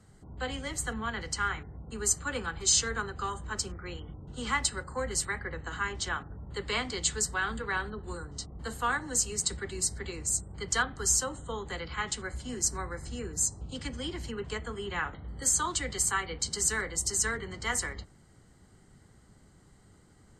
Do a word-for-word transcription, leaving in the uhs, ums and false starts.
But he lives them one at a time. He was putting on his shirt on the golf putting green. He had to record his record of the high jump. The bandage was wound around the wound. The farm was used to produce produce. The dump was so full that it had to refuse more refuse. He could lead if he would get the lead out. The soldier decided to desert as desert in the desert.